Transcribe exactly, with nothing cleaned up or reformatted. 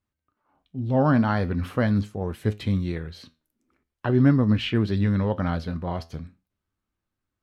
Laura and I have been friends for over fifteen years. I remember when she was a union organizer in Boston.